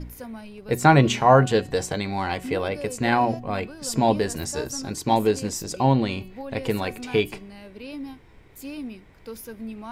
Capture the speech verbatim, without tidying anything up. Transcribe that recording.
it's not in charge of this anymore. I feel like it's now like small businesses and small businesses only that can like take